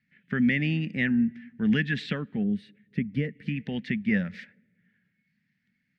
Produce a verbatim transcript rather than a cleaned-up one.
for many in religious circles to get people to give.